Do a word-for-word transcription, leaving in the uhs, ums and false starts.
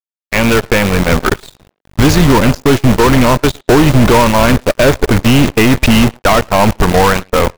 and their family members. Visit your installation voting office, or you can go online to f v a p dot com for more info.